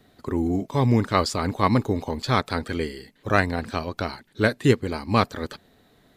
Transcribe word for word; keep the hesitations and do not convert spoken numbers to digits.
รู้ข้อมูลข่าวสารความมั่นคงของชาติทางทะเลรายงานข่าวอากาศและเทียบเวลามาตรฐาน